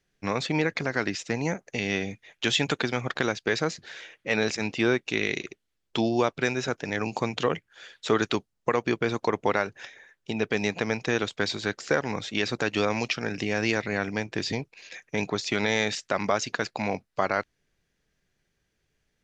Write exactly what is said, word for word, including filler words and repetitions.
No, sí, mira que la calistenia, eh, yo siento que es mejor que las pesas en el sentido de que tú aprendes a tener un control sobre tu propio peso corporal, independientemente de los pesos externos, y eso te ayuda mucho en el día a día realmente, ¿sí? En cuestiones tan básicas como parar